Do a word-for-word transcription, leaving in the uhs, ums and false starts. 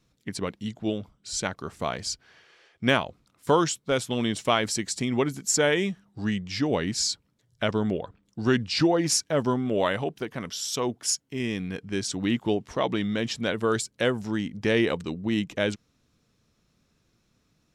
It's about equal sacrifice. Now, First Thessalonians five sixteen, what does it say? Rejoice evermore. Rejoice evermore. I hope that kind of soaks in this week. We'll probably mention that verse every day of the week as